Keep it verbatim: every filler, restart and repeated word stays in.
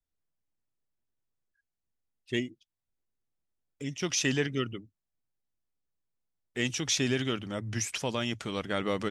Şey, en çok şeyleri gördüm. En çok şeyleri gördüm ya. Büst falan yapıyorlar galiba.